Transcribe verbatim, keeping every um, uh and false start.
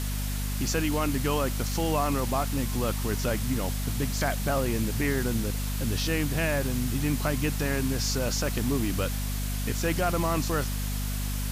He said he wanted to go like the full-on Robotnik look, where it's like, you know, the big fat belly and the beard and the and the shaved head, and he didn't quite get there in this uh, second movie. But if they got him on for a